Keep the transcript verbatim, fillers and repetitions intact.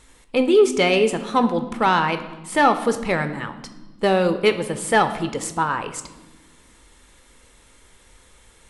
In these days of humbled pride, self was paramount, though it was a self he despised.